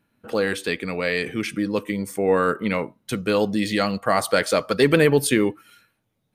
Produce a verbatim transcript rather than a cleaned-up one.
players taken away, who should be looking for, you know, to build these young prospects up. But they've been able to